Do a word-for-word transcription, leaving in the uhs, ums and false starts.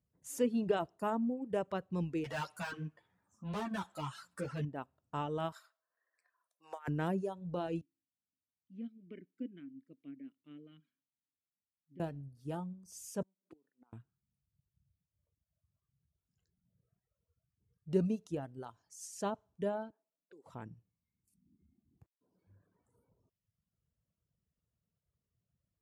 sehingga kamu dapat membedakan manakah kehendak Allah, mana yang baik, yang berkenan kepada Allah, dan yang sempurna. Demikianlah sabda Tuhan.